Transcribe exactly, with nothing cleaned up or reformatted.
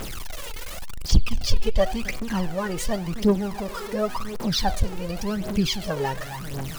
Txiki-txikitatik alboan izan ditugu geuk osatzen genituen pisu taulak.